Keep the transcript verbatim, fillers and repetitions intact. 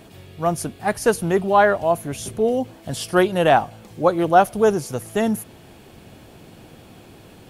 Run some excess MIG wire off your spool and straighten it out. What you're left with is the thin